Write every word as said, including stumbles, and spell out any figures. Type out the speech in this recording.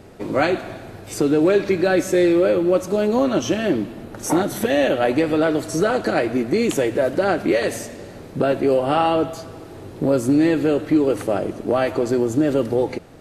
right? So the wealthy guy say, well, what's going on, Hashem? It's not fair. I gave a lot of tzedakah, I did this, I did that, yes. But your heart was never purified. Why? Because it was never broken.